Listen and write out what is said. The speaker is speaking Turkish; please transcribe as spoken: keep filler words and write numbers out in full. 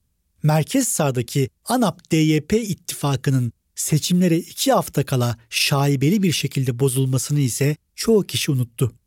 Merkez sağdaki ANAP-D Y P ittifakının seçimlere iki hafta kala şaibeli bir şekilde bozulmasını ise çoğu kişi unuttu.